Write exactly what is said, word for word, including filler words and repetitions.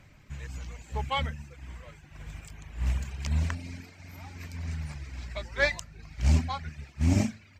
Копами. Копами.